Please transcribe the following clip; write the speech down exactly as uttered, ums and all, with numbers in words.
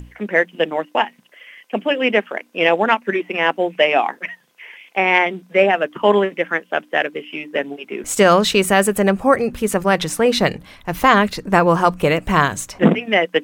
compared to the Northwest. Completely different. You know, we're not producing apples, they are. And they have a totally different subset of issues than we do. Still, she says it's an important piece of legislation, a fact that will help get it passed. The thing that the